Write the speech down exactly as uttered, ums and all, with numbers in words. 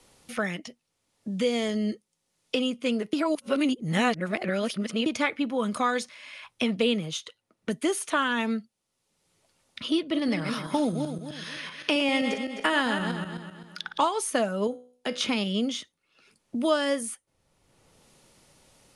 different than anything that he attacked people in cars and vanished. But this time, he had been in their home. And um, also, a change was